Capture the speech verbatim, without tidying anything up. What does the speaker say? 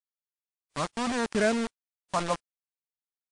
Resul-i Ekrem sallallahu